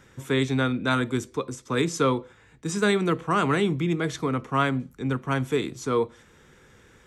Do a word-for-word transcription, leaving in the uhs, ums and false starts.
phase and not, not a good place. So this is not even their prime. We're not even beating Mexico in a prime in their prime phase. So